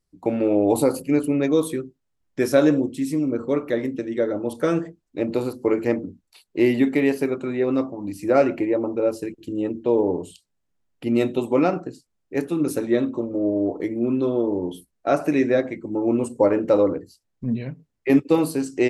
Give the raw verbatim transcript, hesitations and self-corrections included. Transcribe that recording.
como, o sea, si tienes un negocio, te sale muchísimo mejor que alguien te diga hagamos canje. Entonces, por ejemplo, eh, yo quería hacer otro día una publicidad y quería mandar a hacer quinientos quinientos volantes. Estos me salían como en unos, hazte la idea que como en unos cuarenta dólares. Ya. Entonces, eh,